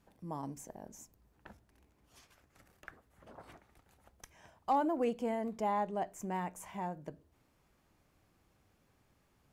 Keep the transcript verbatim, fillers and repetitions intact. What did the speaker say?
Mom says. On the weekend, Dad lets Max have the